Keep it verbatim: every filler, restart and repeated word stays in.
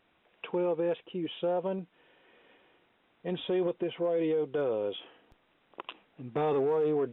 twelve S Q seven and see what this radio does. And by the way, we're